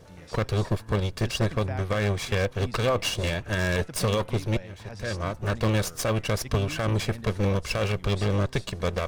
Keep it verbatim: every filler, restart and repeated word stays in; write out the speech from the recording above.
Kład ruchów politycznych odbywają się rokrocznie. Co roku zmienia się temat, natomiast cały czas poruszamy się w pewnym obszarze problematyki badawczej.